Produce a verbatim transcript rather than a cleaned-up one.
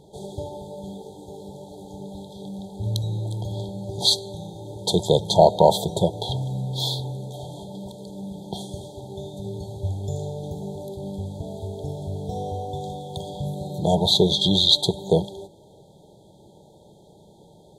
Take that top off the cup. The Bible says Jesus took the